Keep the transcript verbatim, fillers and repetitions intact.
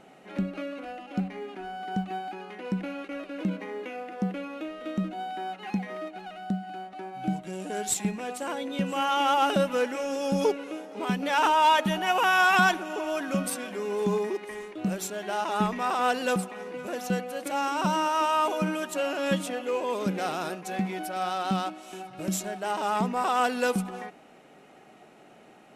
ሞገድ ሲመታኝ ማዕበሉ ማን ያድነዋል ሁሉም ሲሉ በሰላም አለፍ በጸጥታ ሁሉ ተችሎ ላንተ ጌታ በሰላም አለፍ